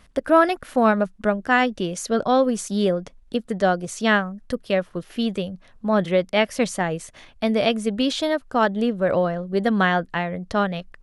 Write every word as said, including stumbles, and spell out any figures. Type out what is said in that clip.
The chronic form of bronchitis will always yield, if the dog is young, to careful feeding, moderate exercise, and the exhibition of cod liver oil with a mild iron tonic.